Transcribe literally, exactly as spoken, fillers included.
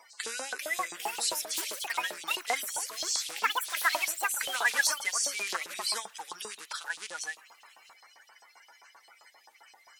que vous sentiez qu'il y a quand même une belle disposition. Que par ailleurs c'était assez amusant pour nous de travailler dans un